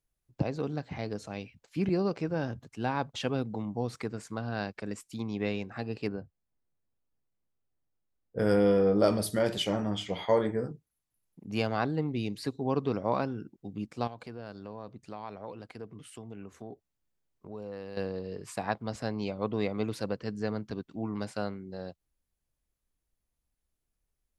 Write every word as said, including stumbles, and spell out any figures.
كنت عايز اقول لك حاجه صحيح، في رياضه كده بتتلعب شبه الجمباز كده اسمها كالستيني، باين حاجه كده. أه لا، ما سمعتش عنها، اشرحها لي كده. دي يا معلم بيمسكوا برضو العقل وبيطلعوا كده، اللي هو بيطلعوا على العقله كده بنصهم اللي فوق. وساعات مثلا يقعدوا يعملوا ثباتات زي ما انت بتقول مثلا.